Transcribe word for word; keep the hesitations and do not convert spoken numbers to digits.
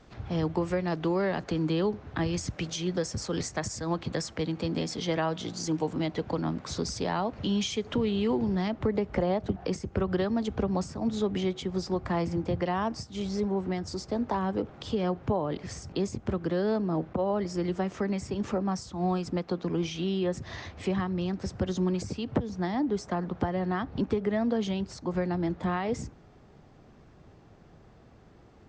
É, o governador atendeu a esse pedido, essa solicitação aqui da Superintendência Geral de Desenvolvimento Econômico e Social e instituiu, né, por decreto, esse programa de promoção dos Objetivos Locais Integrados de Desenvolvimento Sustentável, que é o POLIS. Esse programa, o POLIS, ele vai fornecer informações, metodologias, ferramentas para os municípios, né, do estado do Paraná, integrando agentes governamentais